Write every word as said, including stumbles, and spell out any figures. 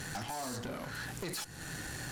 hard though. It's